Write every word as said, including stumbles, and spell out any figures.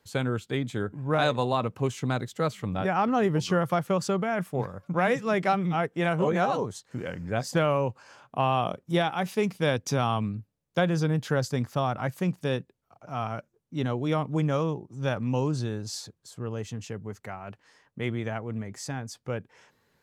center stage here. Right. I have a lot of post-traumatic stress from that. Yeah, I'm not even sure if I feel so bad for her, right? Like, I'm, I, you know, who oh, yeah. knows? Yeah, exactly. So, uh, yeah, I think that um, that is an interesting thought. I think that, uh, you know, we we know that Moses' relationship with God, maybe that would make sense, but